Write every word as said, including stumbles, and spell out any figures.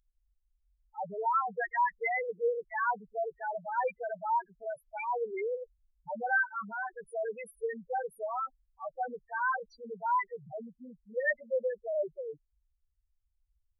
अगला जगह के जो काज कर कार्रवाई करबाक प्रस्ताव लेल हमरा अहाँक सर्विस सेंटर से अपन कार छीनबाक धमकी किएक देबे करैत अछि?